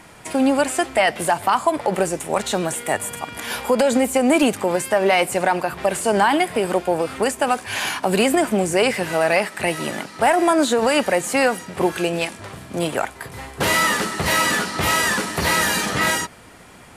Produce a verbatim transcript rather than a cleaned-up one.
Університет за фахом образотворче мистецтво. Художниця нерідко виставляється в рамках персональних і групових виставок в різних музеях і галереях країни. Перлман живе і працює в Брукліні, Нью-Йорк.